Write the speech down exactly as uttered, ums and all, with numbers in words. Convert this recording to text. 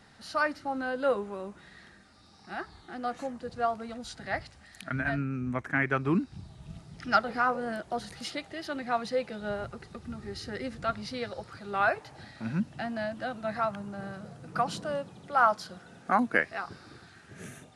De site van uh, Lovo. Huh? En dan komt het wel bij ons terecht. En, en, en wat kan je dan doen? Nou, dan gaan we, als het geschikt is, dan gaan we zeker uh, ook, ook nog eens uh, inventariseren op geluid. Uh-huh. En uh, dan, dan gaan we een, uh, een kast uh, plaatsen. Ah, oké. Okay. Ja.